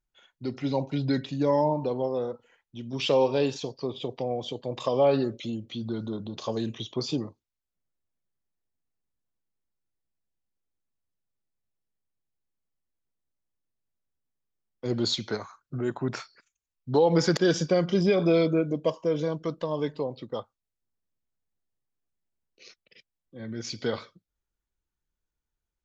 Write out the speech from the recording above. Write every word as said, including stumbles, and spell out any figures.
de plus en plus de clients, d'avoir euh, du bouche à oreille sur, to- sur ton, sur ton travail et puis, puis de, de, de travailler le plus possible. Eh ben super. Ben, écoute. Bon, mais c'était, c'était un plaisir de, de, de partager un peu de temps avec toi en tout cas. Eh ben super.